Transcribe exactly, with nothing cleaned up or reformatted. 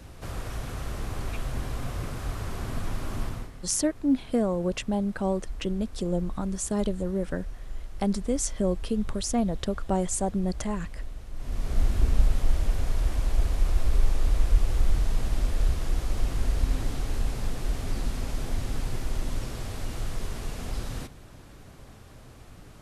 A certain hill which men called Janiculum on the side of the river, and this hill King Porsena took by a sudden attack.